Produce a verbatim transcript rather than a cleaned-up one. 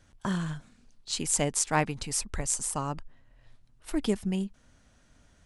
"Ah," she said, striving to suppress a sob. "Forgive me.